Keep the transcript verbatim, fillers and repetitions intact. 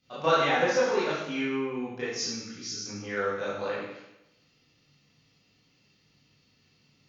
But yeah, there's definitely a few bits and pieces in here that like